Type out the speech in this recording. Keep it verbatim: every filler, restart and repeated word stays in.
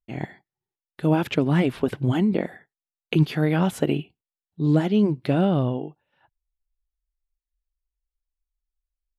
there. Go after life with wonder and curiosity, letting go